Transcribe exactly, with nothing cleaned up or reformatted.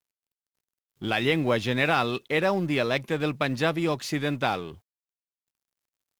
La llengua general era un dialecte del panjabi occidental.